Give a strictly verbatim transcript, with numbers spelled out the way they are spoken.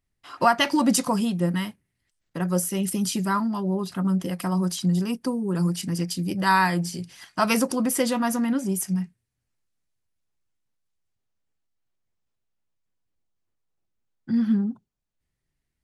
Ou até clube de corrida, né? Para você incentivar um ao outro a manter aquela rotina de leitura, rotina de atividade. Talvez o clube seja mais ou menos isso, né? Uhum.